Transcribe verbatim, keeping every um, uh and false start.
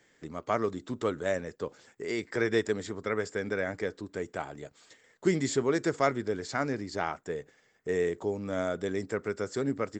ma parlo di tutto il Veneto e credetemi si potrebbe estendere anche a tutta Italia. Quindi se volete farvi delle sane risate eh, con uh, delle interpretazioni particolari